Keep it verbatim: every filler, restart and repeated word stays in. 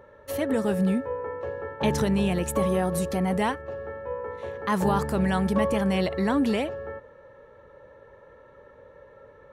Faible revenu, être né à l'extérieur du Canada, avoir comme langue maternelle l'anglais